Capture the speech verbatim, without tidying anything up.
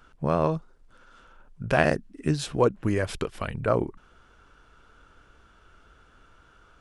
Well, that is what we have to find out.